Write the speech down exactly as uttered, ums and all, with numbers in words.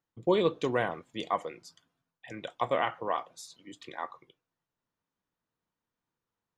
The boy looked around for the ovens and other apparatus used in alchemy.